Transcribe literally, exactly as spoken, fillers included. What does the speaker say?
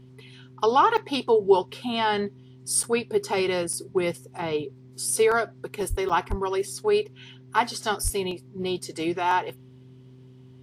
A lot of people will can sweet potatoes with a syrup because they like them really sweet. I just don't see any need to do that. If